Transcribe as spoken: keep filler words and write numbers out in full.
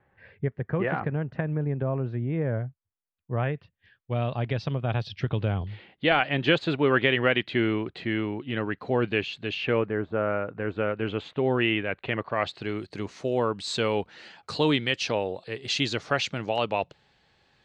If the coaches yeah. can earn ten million dollars a year, right? Well, I guess some of that has to trickle down. Yeah, and just as we were getting ready to to you know record this this show, there's a there's a there's a story that came across through through Forbes. So Chloe Mitchell, she's a freshman volleyball